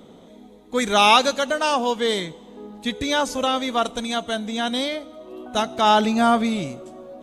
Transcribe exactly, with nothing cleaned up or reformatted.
कोई राग कढ़ना होवे चिट्टियां सुरां भी वरतनियां पैंदियां ने तां कालियां भी